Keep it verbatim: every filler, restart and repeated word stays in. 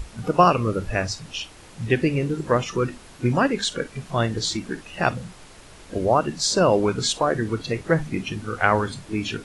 At the bottom of the passage, dipping into the brushwood, we might expect to find a secret cabin, a wadded cell where the spider would take refuge in her hours of leisure.